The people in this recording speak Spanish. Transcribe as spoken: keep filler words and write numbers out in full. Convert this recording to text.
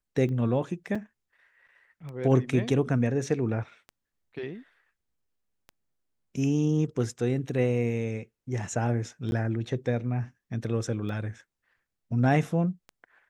tecnológica A ver, porque dime. quiero cambiar de celular. Okey. Y, pues, estoy entre, ya sabes, la lucha eterna entre los celulares, un iPhone